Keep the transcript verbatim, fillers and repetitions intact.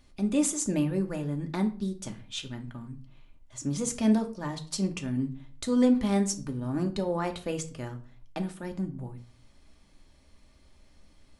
"And this is Mary Whalen and Peter," she went on, as Missus Kendall clasped in turn two limp hands belonging to a white-faced girl and a frightened boy.